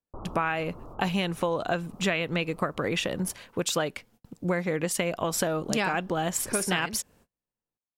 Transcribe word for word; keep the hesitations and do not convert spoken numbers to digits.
by a handful of giant mega corporations, which like we're here to say also like yeah. God bless Co-signed. Snaps.